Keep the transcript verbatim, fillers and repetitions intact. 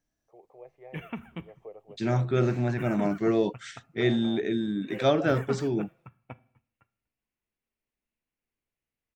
¿Cómo, cómo hacía él? No me acuerdo cómo Yo no hacía me él. acuerdo cómo hacía con la mano, pero el, Ajá. el, el Pero, cabrón te da pues su...